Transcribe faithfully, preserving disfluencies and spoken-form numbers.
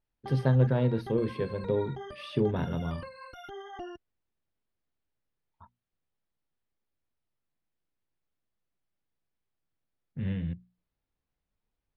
这三个专业的所有学分都修满了吗？嗯，